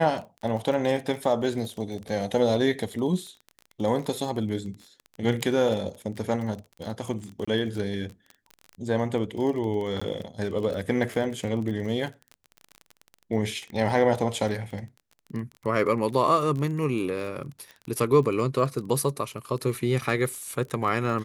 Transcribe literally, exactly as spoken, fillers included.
انا مقتنع ان هي تنفع بيزنس وتعتمد عليه كفلوس لو انت صاحب البيزنس. غير كده فانت فعلا هت- هتاخد قليل زي زي ما انت بتقول، وهيبقى بقى اكنك فاهم شغال باليومية، ومش يعني حاجة ما يعتمدش عليها، فاهم. مم. وهيبقى الموضوع اقرب منه ل... لتجربه، اللي هو انت رايح تتبسط عشان خاطر في حاجه في حته معينه